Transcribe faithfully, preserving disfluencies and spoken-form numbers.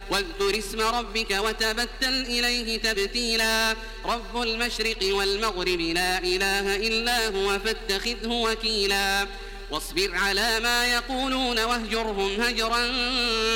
واذكر اسم ربك وتبتل إليه تبتيلا رب المشرق والمغرب لا إله إلا هو فاتخذه وكيلا واصبر على ما يقولون واهجرهم هجرا